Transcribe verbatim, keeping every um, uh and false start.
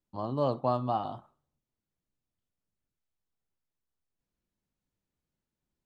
怎么乐观吧？